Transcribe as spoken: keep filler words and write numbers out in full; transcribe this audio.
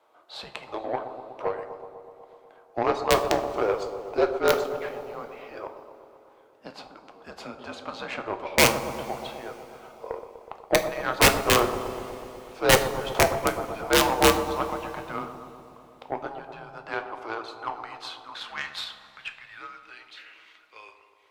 seeking the Lord, praying. Well, let's not hold fast. That fast between you and him, it's, it's a disposition of the heart towards him. Uh, over the years, I've done fast, there's told me liquid, if there wasn't liquid you could do, well, then you do the Daniel fast, no meats, no sweets, but you can eat other things. Uh,